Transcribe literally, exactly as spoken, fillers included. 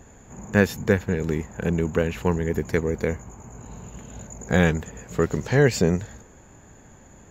That's definitely a new branch forming at the tip right there. And for comparison,